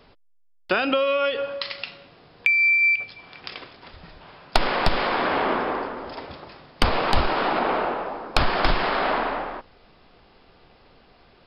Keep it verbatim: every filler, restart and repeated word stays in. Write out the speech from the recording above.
Stand by.